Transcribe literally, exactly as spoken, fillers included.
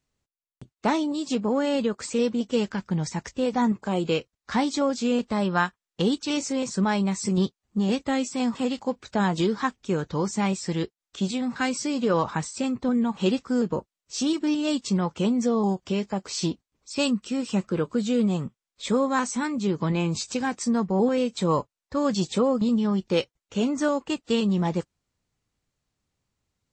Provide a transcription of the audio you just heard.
第二次防衛力整備計画の策定段階で、海上自衛隊は エイチエスエスに に衛隊戦ヘリコプターじゅうはちきを搭載する基準排水量はっせんトンのヘリ空母 シーブイエイチ の建造を計画し、せんきゅうひゃくろくじゅうねん、しょうわさんじゅうごねんしちがつの防衛庁、当時町議において建造決定にまで